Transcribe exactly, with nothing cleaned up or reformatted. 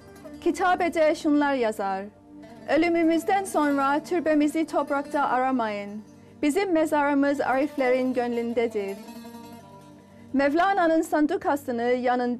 Kitabede şunlar yazar: Ölümümüzden sonra türbemizi toprakta aramayın. Bizim mezarımız ariflerin gönlündedir. Mevlana'nın sandukasını yanında